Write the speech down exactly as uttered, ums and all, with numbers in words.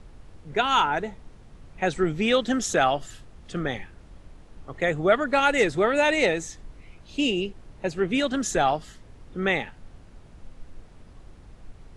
God has revealed himself to man. Okay, whoever God is, whoever that is, he has revealed himself to man.